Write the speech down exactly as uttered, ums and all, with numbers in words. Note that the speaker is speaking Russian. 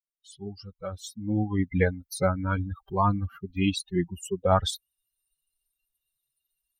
служат основой для национальных планов и действий государств.